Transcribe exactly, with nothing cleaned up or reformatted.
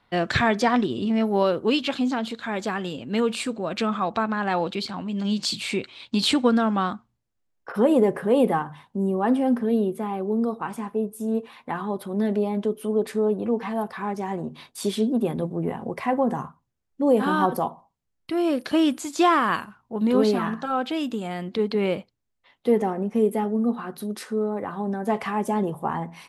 呃卡尔加里，因为我我一直很想去卡尔加里，没有去过，正好我爸妈来，我就想我们能一起去。你去过那儿吗？可以的，可以的，你完全可以在温哥华下飞机，然后从那边就租个车一路开到卡尔加里，其实一点都不远，我开过的，路也很好啊，走。对，可以自驾，我没有对呀。想到这一点，对对。对的，你可以在温哥华租车，然后呢，在卡尔加里还。